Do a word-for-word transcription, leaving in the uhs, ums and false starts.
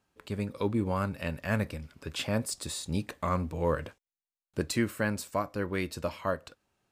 giving Obi-Wan and Anakin the chance to sneak on board. The two friends fought their way to the heart